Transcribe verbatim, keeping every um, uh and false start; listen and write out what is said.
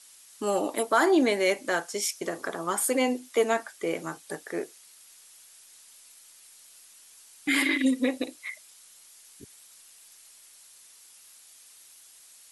もうやっぱアニメで得た知識だから忘れてなくて、全く。